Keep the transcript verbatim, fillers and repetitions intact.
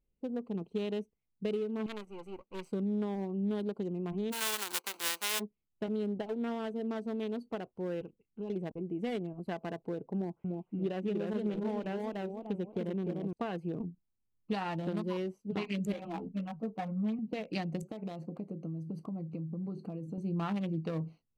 qué es lo que no quieres, ver imágenes y decir, eso no, no es lo que yo me imagino, no es lo que yo deseo, también da una base más o menos para poder realizar el diseño, o sea, para poder como, como ir haciendo esas mejoras que se quieren en el espacio. Claro, entonces, no, no, no, totalmente, y antes te agradezco que te tomes pues como el tiempo en buscar estas imágenes y todo.